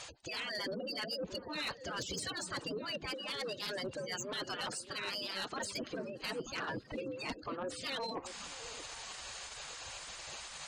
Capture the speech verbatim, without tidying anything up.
del duemilaventiquattro, ci sono stati due italiani che hanno entusiasmato l'Australia, forse più di tanti altri, ecco, non siamo